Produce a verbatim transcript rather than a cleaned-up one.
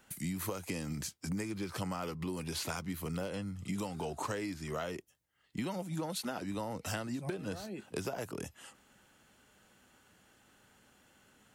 you fucking, nigga just come out of the blue and just slap you for nothing, you gonna go crazy, right? You gonna, you gonna snap. You gonna handle your business. Right. Exactly.